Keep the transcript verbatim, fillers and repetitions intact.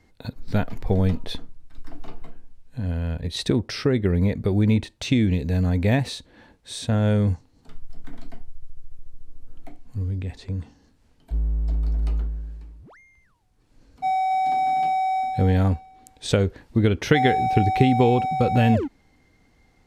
at that point. Uh, it's still triggering it, but we need to tune it then, I guess. So what are we getting? There we are. So we've got to trigger it through the keyboard, but then